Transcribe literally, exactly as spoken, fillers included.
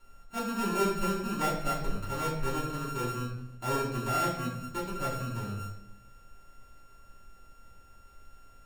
How did you make tasty white chocolate and caramel filling in the baking? I will do variety, sticky crushing things.